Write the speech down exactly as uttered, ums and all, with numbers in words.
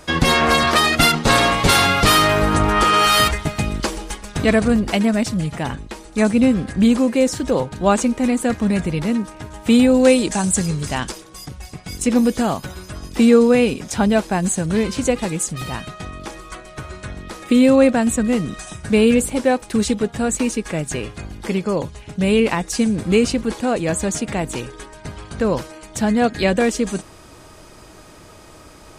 여러분 안녕하십니까? 여기는 미국의 수도 워싱턴에서 보내드리는 브이오에이 방송입니다. 지금부터 브이오에이 저녁 방송을 시작하겠습니다. 브이오에이 방송은 매일 새벽 두 시부터 세 시까지, 그리고 매일 아침 네 시부터 여섯 시까지, 또 저녁 여덟 시부터